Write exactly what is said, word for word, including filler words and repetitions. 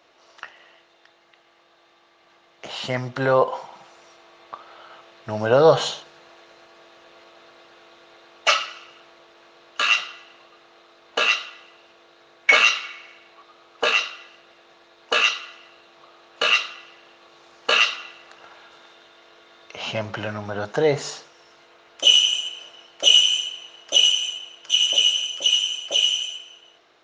Ejemplo número dos. Ejemplo número tres.